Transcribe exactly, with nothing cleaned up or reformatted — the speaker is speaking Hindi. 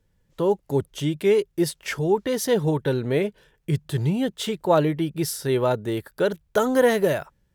तो कोच्चि के इस छोटे से होटल में इतनी अच्छी क्वालिटी की सेवा देख कर दंग रह गया!